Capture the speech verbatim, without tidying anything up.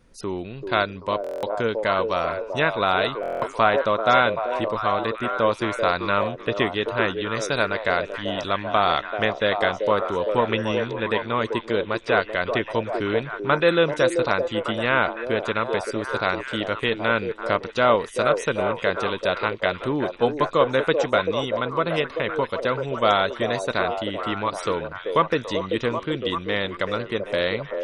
สูงท่านบ๊อบวอคเกอร์กล่าวว่ายากหลายฝ่ายต่อต้านที่พวกเขาได้ติดต่อสื่อสารนำได้ถูกเฮ็ดให้อยู่ในสถานการณ์ที่ลำบากแม้แต่การปล่อยตัวพวกแม่หญิงและเด็กน้อยที่เกิดมาจากการถูกข่มขืนมันได้เริ่มจากสถานที่ที่ยากเพื่อจะนําไปสู่สถานที่ประเภทนั้นข้าพเจ้าสนับสนุนการเจรจาทางการทูตองค์ประกอบในปัจจุบันนี้มันบ่ได้เฮ็ดให้พวกเจ้าฮู้ว่าอยู่ในสถานที่ที่เหมาะสมความเป็นจริงอยู่เทิงพื้นดินแม่นกําลังเปลี่ยนแปลง